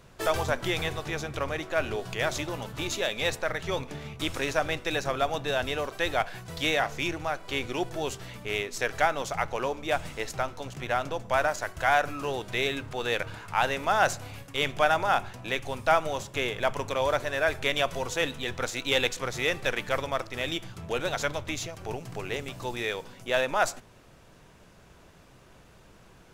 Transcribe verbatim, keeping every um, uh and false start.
Estamos aquí en Es Noticias Centroamérica, lo que ha sido noticia en esta región, y precisamente les hablamos de Daniel Ortega, que afirma que grupos eh, cercanos a Colombia están conspirando para sacarlo del poder. Además, en Panamá le contamos que la Procuradora General Kenia Porcel y el, y el expresidente Ricardo Martinelli vuelven a hacer noticia por un polémico video. Y además,